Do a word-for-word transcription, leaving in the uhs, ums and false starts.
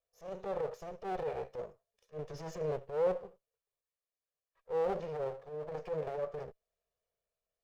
Salsa, rockcito y reggaetón. Entonces en el pop, o digo, como ves que me iba, pues